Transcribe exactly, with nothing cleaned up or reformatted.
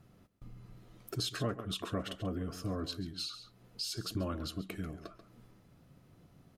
The strike was crushed by the authorities. Six miners were killed.